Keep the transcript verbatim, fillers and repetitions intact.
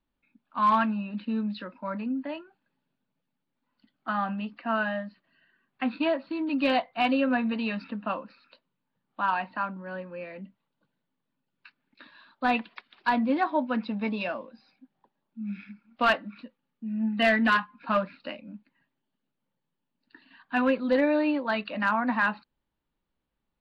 on YouTube's recording thing, um, because I can't seem to get any of my videos to post. Wow, I sound really weird. Like, I did a whole bunch of videos, but they're not posting. I wait literally like an hour and a half